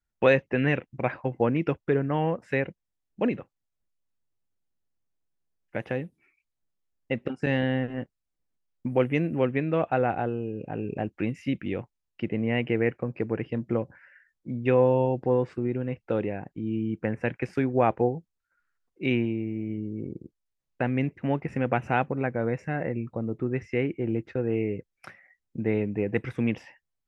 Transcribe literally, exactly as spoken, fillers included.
Puedes tener rasgos bonitos, pero no ser bonito, ¿cachai? Entonces, volviendo, volviendo a la- al, al, al principio, que tenía que ver con que, por ejemplo, yo puedo subir una historia y pensar que soy guapo, y también como que se me pasaba por la cabeza el, cuando tú decías el hecho de, de, de, de presumirse.